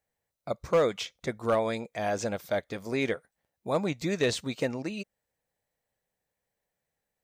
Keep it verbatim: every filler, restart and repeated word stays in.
approach to growing as an effective leader. When we do this, we can lead